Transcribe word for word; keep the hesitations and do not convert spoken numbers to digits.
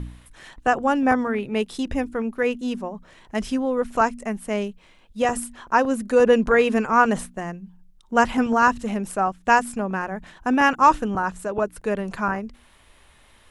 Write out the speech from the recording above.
That one memory may keep him from great evil, and he will reflect and say, "Yes, I was good and brave and honest then." Let him laugh to himself, that's no matter. A man often laughs at what's good and kind.